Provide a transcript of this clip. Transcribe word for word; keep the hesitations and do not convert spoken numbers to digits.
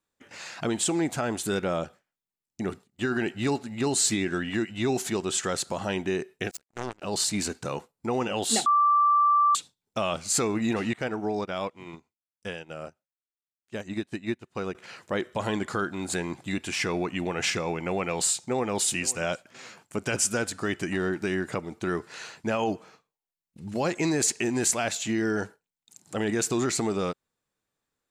I mean, so many times that, uh, you know, you're going to, you'll, you'll see it or you you'll feel the stress behind it. And no one else sees it though. No one else. No. Uh, so, you know, you kind of roll it out and, and, uh, yeah, you get to, you get to play like right behind the curtains and you get to show what you want to show and no one else, no one else sees that, but that's, that's great that you're, that you're coming through. Now, what in this, in this last year, I mean, I guess those are some of the,